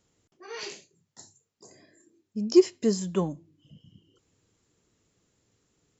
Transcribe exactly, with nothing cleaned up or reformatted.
иди в пизду